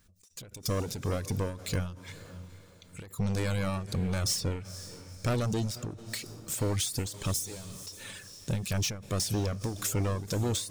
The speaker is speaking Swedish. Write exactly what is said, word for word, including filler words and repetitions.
trettiotalet är på väg tillbaka. Rekommenderar jag att de läser Per Landins bok Forsters patient. Den kan köpas via bokförlaget Augusta.